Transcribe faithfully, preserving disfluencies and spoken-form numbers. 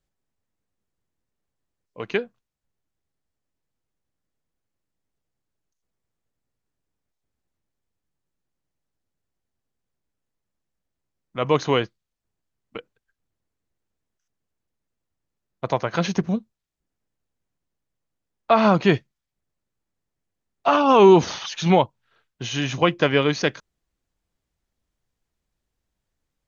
Ok? La boxe, ouais. Bah, attends, t'as craché tes poumons? Ah, ok. Ah, oh, pff, excuse-moi. Je, je croyais que t'avais réussi à